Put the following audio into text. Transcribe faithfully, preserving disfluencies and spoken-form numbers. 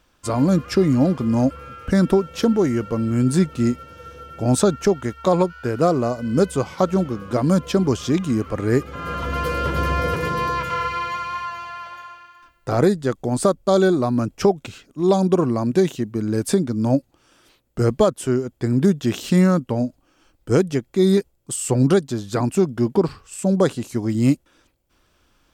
Zanlan Chuyong no Pento Chembo Yeba Ngunziki Gonsa Choke Kalop Dedala Metsu Hajong Game Chembo Shegi Yepare. Tarija Gonsa Tale Laman Choki Langdur Lamde Hibi Letsing no Beba Tsu Tingdu Ji Hinyon Dong Beje Kei Songre Ji Jangzu Gugur Songba Hi Hyuyin.